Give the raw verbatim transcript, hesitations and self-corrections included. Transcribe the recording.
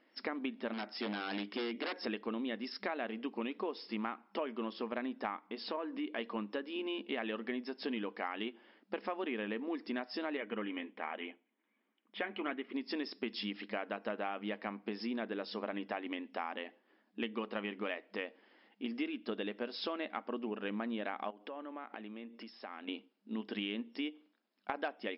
Scambi internazionali che grazie all'economia di scala riducono i costi ma tolgono sovranità e soldi ai contadini e alle organizzazioni locali per favorire le multinazionali agroalimentari. C'è anche una definizione specifica data da Via Campesina della sovranità alimentare. Leggo tra virgolette: il diritto delle persone a produrre in maniera autonoma alimenti sani, nutrienti, adatti al